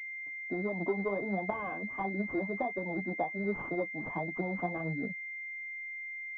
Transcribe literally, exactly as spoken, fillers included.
比如说你工作了一年半，他离职会再给你一笔百分之十的补偿，多相当于。